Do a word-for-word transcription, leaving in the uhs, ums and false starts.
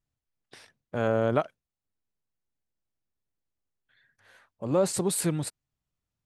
آه لا. والله لسه بص،